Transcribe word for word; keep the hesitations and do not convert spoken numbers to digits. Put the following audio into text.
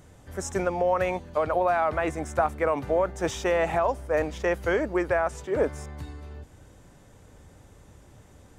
Breakfast in the morning and all our amazing staff get on board to share health and share food with our students.